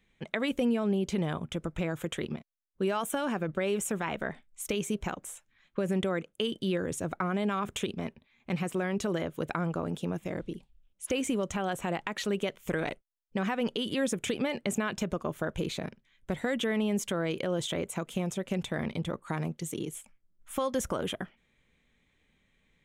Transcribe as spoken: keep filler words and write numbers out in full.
and everything you'll need to know to prepare for treatment. We also have a brave survivor, Stacy Peltz, who has endured eight years of on and off treatment and has learned to live with ongoing chemotherapy. Stacy will tell us how to actually get through it. Now, having eight years of treatment is not typical for a patient, but her journey and story illustrates how cancer can turn into a chronic disease. Full disclosure.